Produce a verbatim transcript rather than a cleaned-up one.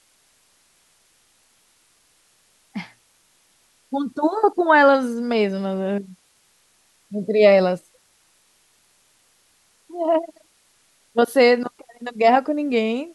Com tu ou com elas mesmas, né? Entre elas. Você não querendo guerra com ninguém.